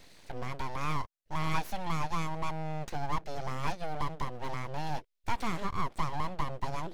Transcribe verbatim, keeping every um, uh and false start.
มาได้แล้วลายซึ่งลายอย่างมันถือว่าดีหลายอยู่ลอนดอนเวลานี้ก็ถ้าเขาออกจากลอนดอนไปยัง